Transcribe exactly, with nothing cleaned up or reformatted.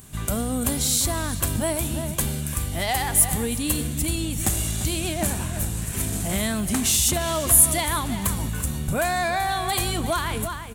Oh, the shark, babe, has pretty teeth, dear, and he shows them pearly white.